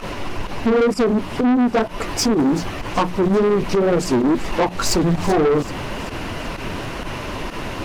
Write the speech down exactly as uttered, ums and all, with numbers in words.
He is an inductee of the New Jersey Boxing Hall.